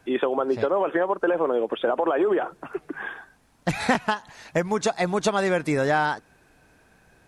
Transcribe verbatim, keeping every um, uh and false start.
Y según me han dicho, sí. no, al final por teléfono, digo, pues será por la lluvia. es mucho es mucho más divertido, ya